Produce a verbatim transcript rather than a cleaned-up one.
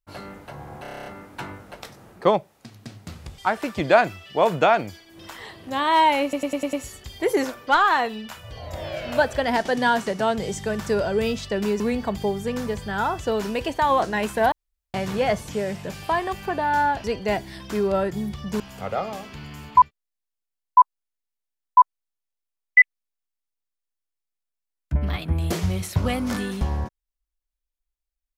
Cool. I think you're done. Well done. Nice. This is fun. What's going to happen now is that Don is going to arrange the music we're composing just now, so to make it sound a lot nicer. And yes, here's the final product that we will do. Ta-da! My name is Wendy.